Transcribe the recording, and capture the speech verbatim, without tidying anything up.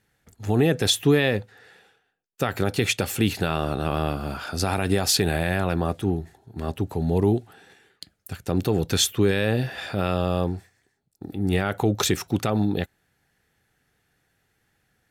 On je testuje tak na těch štaflích na, na zahradě asi ne, ale má tu, má tu komoru, tak tam to otestuje. Uh, nějakou křivku tam